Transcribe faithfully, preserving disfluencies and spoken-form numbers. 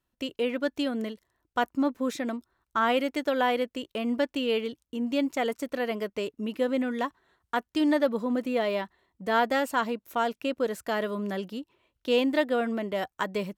ത്തിഎഴുപത്തിയൊന്നിൽ പത്മഭൂഷണും ആയിരത്തിതൊള്ളായിരത്തിഎൺപത്തിയേഴിൽ Indian ചലച്ചിത്രരംഗത്തെ മികവിനുള്ള അത്യുന്നത ബഹുമതിയായ ദാദാസാഹിബ് ഫാൽക്കെ പുരസ്കാരവും നൽകി കേന്ദ്ര ഗവൺമെന്റ് അദ്ദേഹത്തെ